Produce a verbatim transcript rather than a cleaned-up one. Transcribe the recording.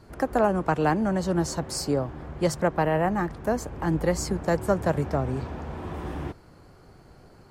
El catalanoparlant no n'és una excepció i es prepararan actes en tres ciutats del territori.